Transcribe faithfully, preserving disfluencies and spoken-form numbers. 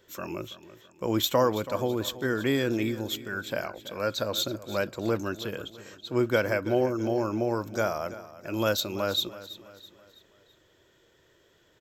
from us. But we start with the Holy Spirit in, the evil spirits out. So that's how simple that deliverance is. So we've got to have more and more and more of God and less and less.